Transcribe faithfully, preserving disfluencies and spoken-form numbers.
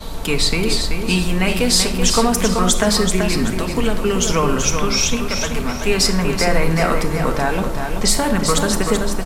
Και εσείς, οι γυναίκες, βρισκόμαστε μπροστά σε διλήμματα. Ο πολλαπλός ρόλος τους, είτε επαγγελματίας, είναι μητέρα, είναι οτιδήποτε άλλο, τις φέρνει μπροστά σε τέτοια